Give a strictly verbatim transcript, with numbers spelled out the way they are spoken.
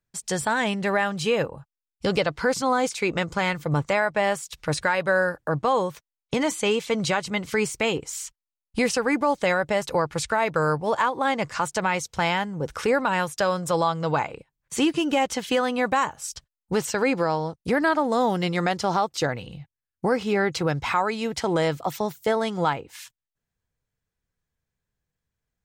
designed around you. You'll get a personalized treatment plan from a therapist, prescriber, or both in a safe and judgment-free space. Your Cerebral therapist or prescriber will outline a customized plan with clear milestones along the way, so you can get to feeling your best. With Cerebral, you're not alone in your mental health journey. We're here to empower you to live a fulfilling life.